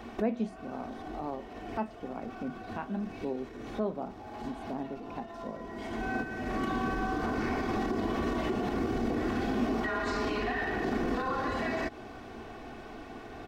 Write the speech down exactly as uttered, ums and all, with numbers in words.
Registrars are categorised into platinum, gold, silver and standard categories.